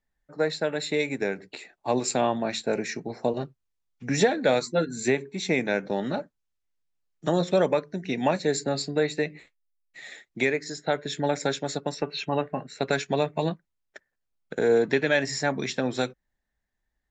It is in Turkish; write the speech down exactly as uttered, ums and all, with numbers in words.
Arkadaşlarla şeye giderdik. Halı saha maçları şu bu falan. Güzeldi aslında, zevkli şeylerdi onlar. Ama sonra baktım ki maç esnasında işte gereksiz tartışmalar, saçma sapan satışmalar, fa- sataşmalar falan. Ee, dedim en iyisi sen bu işten uzak